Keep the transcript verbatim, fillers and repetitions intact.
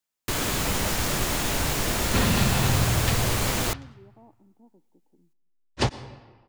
Lehrer unterrichteten.